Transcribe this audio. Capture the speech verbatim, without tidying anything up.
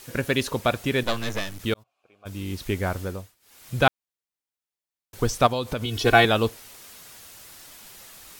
preferisco partire da un esempio prima di spiegarvelo. Da questa volta vincerai la lotteria.